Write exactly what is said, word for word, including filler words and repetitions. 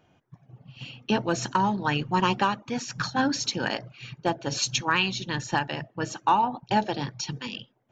It was only when I got this close to it that the strangeness of it was all evident to me.